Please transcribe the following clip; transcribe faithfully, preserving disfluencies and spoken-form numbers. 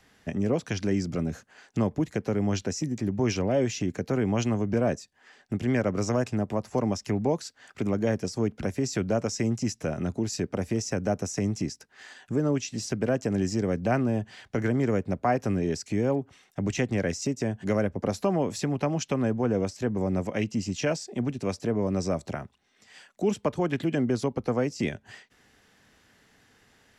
Не роскошь для избранных, но путь, который может осилить любой желающий и который можно выбирать. Например, образовательная платформа Skillbox предлагает освоить профессию дата-сайентиста на курсе «Профессия дата-сайентист». Вы научитесь собирать и анализировать данные, программировать на Python и эс кью эль, обучать нейросети, говоря по-простому, всему тому, что наиболее востребовано в ай ти сейчас и будет востребовано завтра. Курс подходит людям без опыта в ай ти.